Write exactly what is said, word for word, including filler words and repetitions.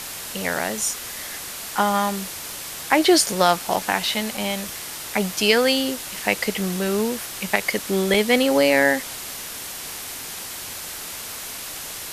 eras. Um, I just love fall fashion, and ideally, if I could move, if I could live anywhere,